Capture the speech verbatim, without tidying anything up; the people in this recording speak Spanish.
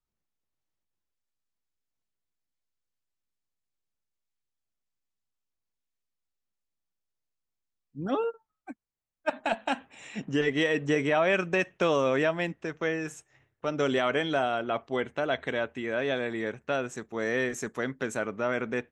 No, llegué, llegué a ver de todo. Obviamente, pues, cuando le abren la, la puerta a la creatividad y a la libertad, se puede, se puede empezar a ver de